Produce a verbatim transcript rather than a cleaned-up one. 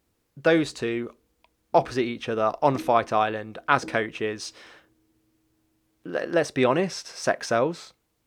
those two opposite each other on Fight Island as coaches, let's be honest, sex sells.